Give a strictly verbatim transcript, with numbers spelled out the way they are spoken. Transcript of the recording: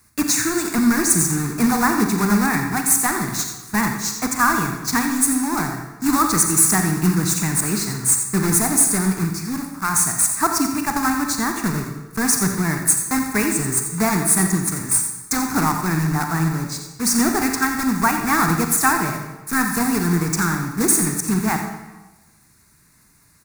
It truly immerses you in the language you want to learn, like Spanish, French, Italian, Chinese, and more. You won't just be studying English translations. The Rosetta Stone intuitive process helps you pick up a language naturally, first with words, then phrases, then sentences. Don't put off learning that language. There's no better time than right now to get started. For a very limited time, listeners can get